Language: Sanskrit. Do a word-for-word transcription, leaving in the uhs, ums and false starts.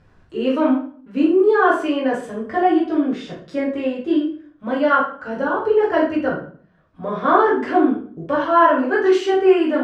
एवं विन्यासेन सङ्कलयितुं शक्यन्ते इति मया कदापि न कल्पितम्। महार्घम् उपहारमिव दृश्यते इदम्।